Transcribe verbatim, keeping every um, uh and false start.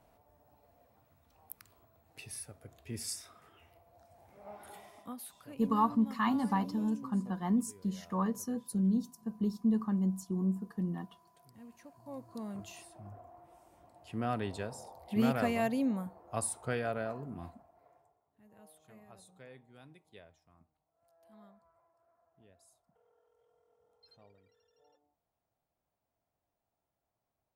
Piss, piss. Wir brauchen keine weitere Konferenz, die stolze, zu nichts verpflichtende Konventionen verkündet. Çok korkunç. Kimi arayacağız? Kimi Rika'yı arayayım mı? Asuka'yı arayalım mı? Hadi Asuka'ya arayalım. Asuka'ya güvendik ya şu an. Tamam. Yes. Calling.